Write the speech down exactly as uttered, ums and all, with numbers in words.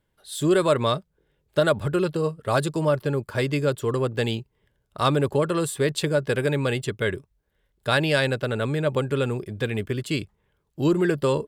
శూరవర్మ తన భటులతో రాజకుమార్తెను ఖైదీగా చూడవద్దనీ, ఆమెను కోటలో స్వేచ్ఛగా తిరగనిమ్మనీ చెప్పాడు. కాని ఆయన తన నమ్మిన బంటులను ఇద్దరిని పిలిచి ఊర్మిళతో